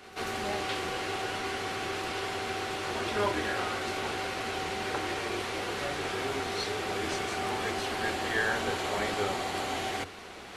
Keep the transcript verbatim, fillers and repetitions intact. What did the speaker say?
want you to open your eyes. Place this little instrument here that's going to